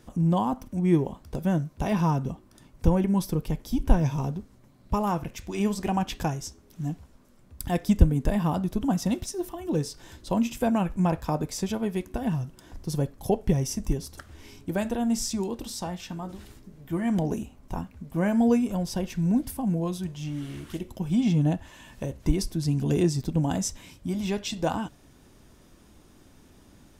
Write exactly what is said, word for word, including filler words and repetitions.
Not will, ó. Tá vendo? Tá errado, ó. Então ele mostrou que aqui tá errado. Palavra, tipo erros gramaticais, né? Aqui também tá errado e tudo mais. Você nem precisa falar inglês. Só onde tiver mar marcado aqui, você já vai ver que tá errado. Então você vai copiar esse texto e vai entrar nesse outro site chamado Grammarly, tá? Grammarly é um site muito famoso de que ele corrige, né, é, textos em inglês e tudo mais. E ele já te dá